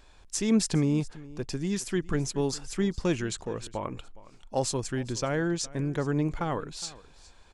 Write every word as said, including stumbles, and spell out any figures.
It seems to me that to these three principles three pleasures correspond, also three desires and governing powers.